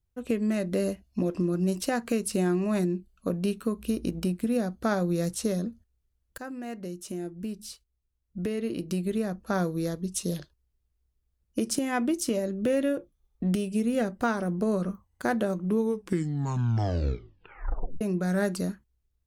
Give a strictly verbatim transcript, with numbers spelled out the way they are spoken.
ki medde mot mot ni cake i ceng angwen odiko ki i digri apar wiye acel ka medde i ceng abic bedo i digri apar wiye abicel. I ceng abicel bedo digri apar aboro ka dok dwogo piny manok. Ceng baraja